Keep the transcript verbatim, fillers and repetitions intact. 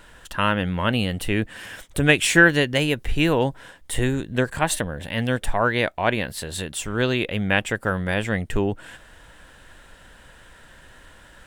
time and money into to make sure that they appeal to their customers and their target audiences. It's really a metric or measuring tool